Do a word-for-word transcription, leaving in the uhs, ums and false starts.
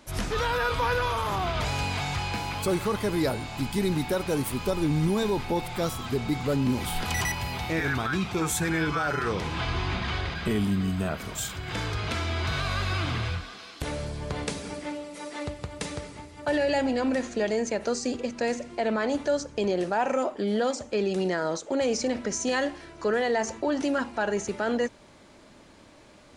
Soy Jorge Rial y quiero invitarte a disfrutar de un nuevo podcast de Big Bang News. Hermanitos en el barro. Eliminados. Hola, hola, mi nombre es Florencia Tosi, esto es Hermanitos en el barro, los eliminados, una edición especial con una de las últimas participantes